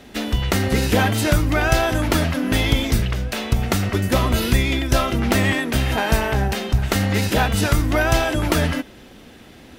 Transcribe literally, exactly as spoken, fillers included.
You got to run with me. We're gonna leave those men behind. You got to run.